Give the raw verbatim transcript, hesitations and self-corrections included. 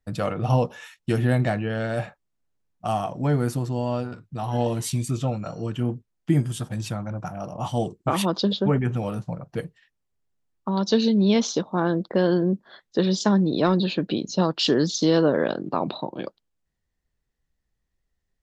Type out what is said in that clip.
交流，然后有些人感觉啊、畏畏缩缩，然后心思重的，我就并不是很喜欢跟他打交道，然后然后就是不会变成我的朋友。对，哦，就是你也喜欢跟就是像你一样就是比较直接的人当朋友。